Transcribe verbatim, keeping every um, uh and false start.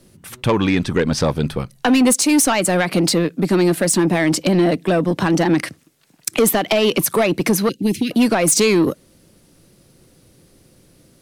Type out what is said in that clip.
totally integrate myself into it? I mean, there's two sides, I reckon, to becoming a first-time parent in a global pandemic. Is that A, it's great because with what you guys do,